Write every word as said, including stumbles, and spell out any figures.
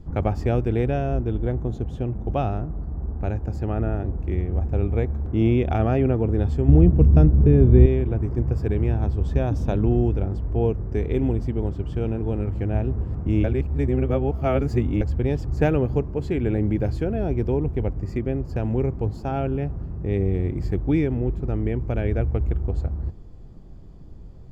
capacidad hotelera del Gran Concepción copada para esta semana que va a estar el R E C, y además hay una coordinación muy importante de las distintas seremías asociadas, salud, transporte, el municipio de Concepción, el gobierno regional, y la ley tiene para buscar que la experiencia sea lo mejor posible. La invitación es a que todos los que participen sean muy responsables eh, y se cuiden mucho también para evitar cualquier cosa.